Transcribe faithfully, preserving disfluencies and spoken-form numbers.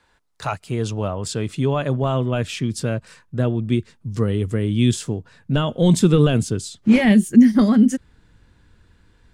khaki as well. So if you are a wildlife shooter, that would be very, very useful. Now, onto the lenses. Yes, now onto